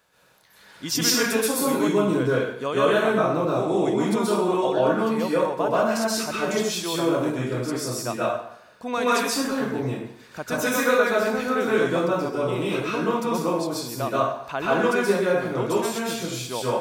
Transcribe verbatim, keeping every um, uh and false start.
이십일 대 초선 의원님들 여야를 막론하고 의무적으로 언론 개혁 법안 하나씩 발의해주십시오라는 의견도 있었습니다. 콩아이 칠팔공님 같은 생각을 가진 회원들의 의견만 듣다 보니 반론도 들어보고 싶습니다. 반론을 제기할 변호도 출연시켜주십시오.